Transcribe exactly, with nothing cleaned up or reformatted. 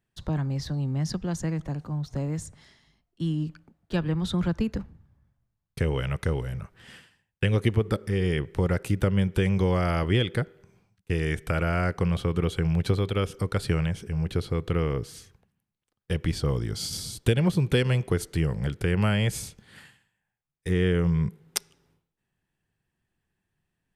Para mí es un inmenso placer estar con ustedes y que hablemos un ratito. Qué bueno, qué bueno. Tengo aquí por, eh, por aquí también tengo a Bielka, que estará con nosotros en muchas otras ocasiones, en muchos otros episodios. Tenemos un tema en cuestión. El tema es... Eh,